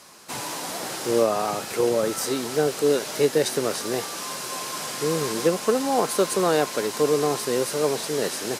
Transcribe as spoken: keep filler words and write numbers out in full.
うわー、今日はいついなく停滞してますね。うん、でもこれも一つのやっぱりトロ直しの良さかもしれないですね。